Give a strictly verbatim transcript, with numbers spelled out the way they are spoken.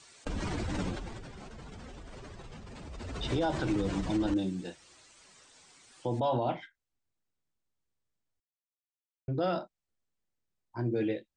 Şeyi hatırlıyorum onların evinde. Soba var. Bunda hani böyle